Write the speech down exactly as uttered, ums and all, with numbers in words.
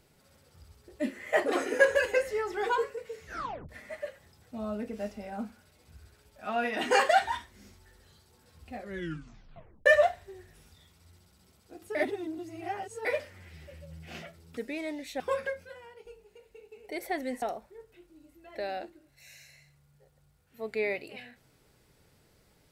This feels wrong. Oh, look at that tail. Oh yeah. Cat room. What's her name? The bean in the shop. This has been so. The vulgarity.